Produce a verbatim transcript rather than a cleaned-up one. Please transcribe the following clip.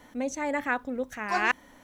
ไม่ใช่นะคะคุณลูกค้า